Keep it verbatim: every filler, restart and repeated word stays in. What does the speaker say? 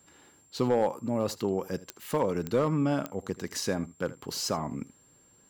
så var Norra Stå ett föredöme och ett exempel på sann